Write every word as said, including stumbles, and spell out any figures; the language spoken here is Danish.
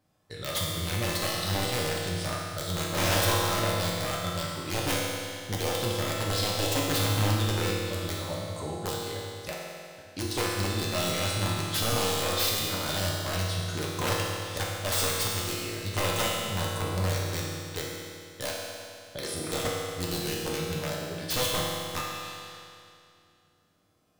eller som den nemmere start, så har man ikke den sang, altså man kan også have en partner, der kunne ikke, men det er også den sang, kan man sige, det er ikke sådan en mulighed, og det kommer en kogebøn der. Ja. Jeg tror, at mulighed bare er sådan, så er det også selv, at der er en vej, som kører godt, ja, og så ikke så fordi, de går i gang, når corona er den, den, ja, og jeg føler, vi ved ikke, hvordan den vej, hvor det topper.